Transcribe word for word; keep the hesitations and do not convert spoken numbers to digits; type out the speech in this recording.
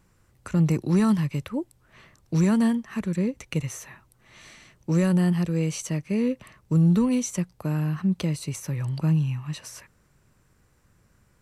그런데 우연하게도 우연한 하루를 듣게 됐어요. 우연한 하루의 시작을 운동의 시작과 함께 할 수 있어 영광이에요 하셨어요.